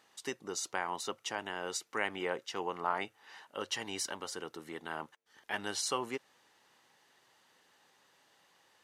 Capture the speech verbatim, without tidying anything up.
The spouse of China's Premier Zhou Enlai, a Chinese ambassador to Vietnam, and a Soviet